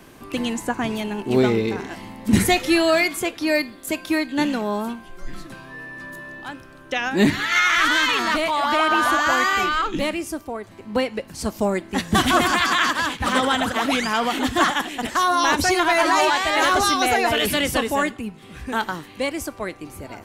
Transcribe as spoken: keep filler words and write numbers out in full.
tingin sa kanya ng ibang tao. Secured, secured, secured na, no? Ay, very supportive. Very supportive. Supportive. Nahawa na sa kami, nahawa na. Nahawa ko sa'yo, Bella. Nahawa ko sa'yo. Sorry, sorry, sorry. Supportive. Very supportive si Ren.